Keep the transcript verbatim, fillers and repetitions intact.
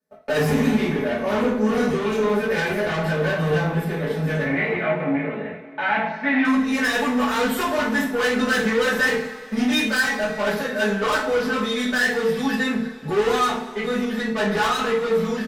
ऐसे भी ठीक है और पूरा जोश शोर से तैयारी का काम चल रहा है। दो हज़ार उन्नीस के इलेक्शन से पहले ये काम कंप्लीट हो जाए। Absolutely, and I would also put this point to my viewers that V V P A T, a person, a lot portion of V V P A T was used in Goa, it was used in Punjab, it was used